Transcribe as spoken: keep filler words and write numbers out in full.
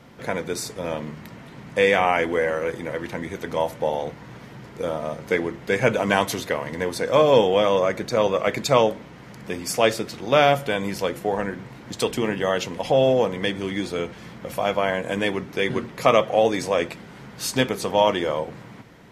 Kind of this um, A I where, you know, every time you hit the golf ball, uh, they would they had announcers going, and they would say, "Oh, well, I could tell that I could tell that he sliced it to the left, and he's like four hundred, he's still two hundred yards from the hole, and maybe he'll use a, a five iron." And they would they would cut up all these like snippets of audio